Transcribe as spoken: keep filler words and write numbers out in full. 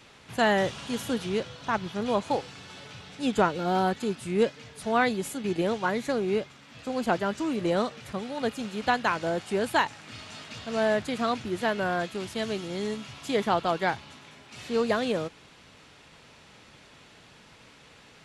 在第四局大比分落后，逆转了这局，从而以四比零完胜于中国小将朱雨玲，成功的晋级单打的决赛。那么这场比赛呢，就先为您介绍到这儿，是由杨颖